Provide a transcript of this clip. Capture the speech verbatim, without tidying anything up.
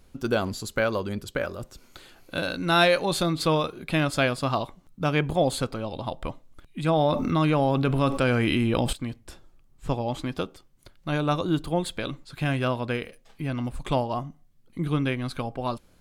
inte den så spelar du inte spelet. Uh, nej, och sen så kan jag säga så här. Där är bra sätt att göra det här på. Ja, när jag, det berättade jag i avsnitt, förra avsnittet. När jag lär ut rollspel så kan jag göra det genom att förklara grundegenskaper och allt.